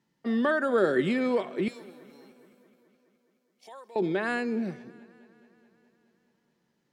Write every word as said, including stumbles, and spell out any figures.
a murderer, you, you horrible man.